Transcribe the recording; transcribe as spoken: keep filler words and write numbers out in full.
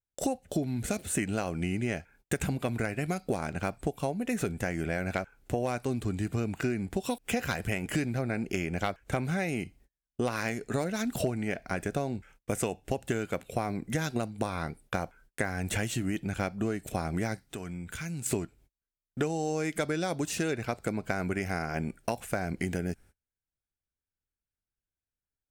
ควบคุมทรัพย์สินเหล่านี้เนี่ยจะทำกำไรได้มากกว่านะครับพวกเขาไม่ได้สนใจอยู่แล้วนะครับเพราะว่าต้นทุนที่เพิ่มขึ้นพวกเขาแค่ขายแพงขึ้นเท่านั้นเองนะครับทำให้หลายร้อยล้านคนเนี่ยอาจจะต้องประสบพบเจอกับความยากลำบากกับการใช้ชีวิตนะครับด้วยความยากจนขั้นสุดโดยกาเบล่าบูชเชอร์นะครับกรรมการบริหาร Oxfam International